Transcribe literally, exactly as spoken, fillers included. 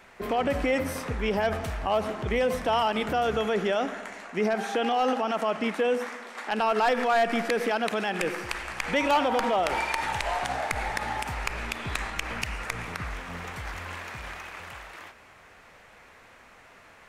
For the kids, we have our real star, Anita, is over here. We have Shanol, one of our teachers, and our live wire teacher, Siana Fernandez. Big round of applause.